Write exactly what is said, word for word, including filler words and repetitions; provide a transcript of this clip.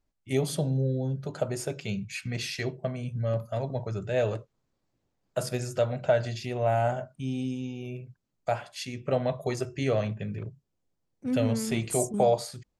Eu sou muito cabeça quente. Mexeu com a minha irmã, fala alguma coisa dela, às vezes dá vontade de ir lá e partir para uma coisa pior, entendeu? Então eu sei Uhum, que eu sim. posso.